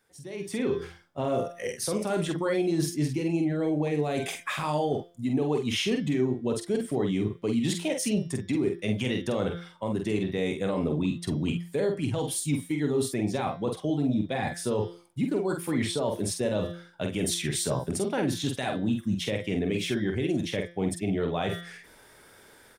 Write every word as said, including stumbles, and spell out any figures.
Today too. Uh, sometimes your brain is is getting in your own way, like how you know what you should do, what's good for you, but you just can't seem to do it and get it done on the day-to-day and on the week-to-week. Therapy helps you figure those things out, what's holding you back, so you can work for yourself instead of against yourself. And sometimes it's just that weekly check-in to make sure you're hitting the checkpoints in your life